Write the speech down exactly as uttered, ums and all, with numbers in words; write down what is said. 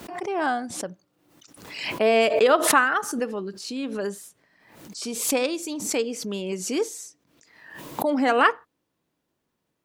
criança. É, eu faço devolutivas de seis em seis meses, com relatório